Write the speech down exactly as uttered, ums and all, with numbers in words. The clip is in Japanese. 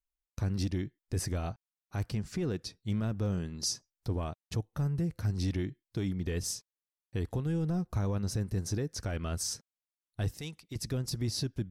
感じるですが、I can feel it in my bones とは直感で感じるという意味です。このような会話のセンテンスで使えます。I think it's going to be super